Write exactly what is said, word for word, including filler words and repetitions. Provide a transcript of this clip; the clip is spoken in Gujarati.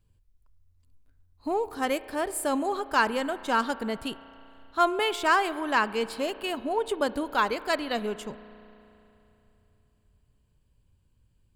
હું ખરેખર સમૂહ કાર્યનો ચાહક નથી. હંમેશા એવું લાગે છે કે હું જ બધું કાર્ય કરી રહ્યો છું.